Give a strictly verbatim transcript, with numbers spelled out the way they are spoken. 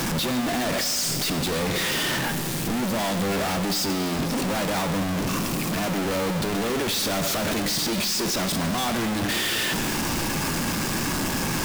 Gen X, T J, Revolver, obviously, White Album, Abbey Road, the later stuff, I think, speaks, it sounds more modern.